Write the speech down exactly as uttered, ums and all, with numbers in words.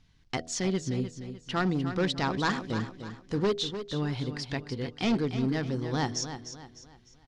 At sight of me, Charmian burst out laughing. The which, though I had expected it, angered me nevertheless.